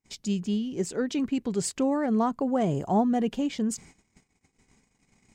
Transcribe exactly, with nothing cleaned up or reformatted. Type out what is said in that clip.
H D D is urging people to store and lock away all medications